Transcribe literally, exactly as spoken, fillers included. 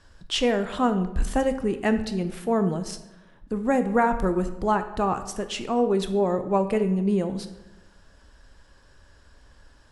The chair hung pathetically empty and formless, the red wrapper with black dots that she always wore while getting the meals.